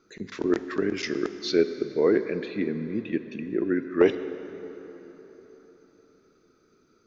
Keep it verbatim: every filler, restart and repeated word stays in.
"Looking for a treasure," said the boy, and he immediately regretted